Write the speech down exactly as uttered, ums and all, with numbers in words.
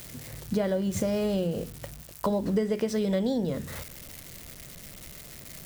ya lo hice como desde que soy una niña.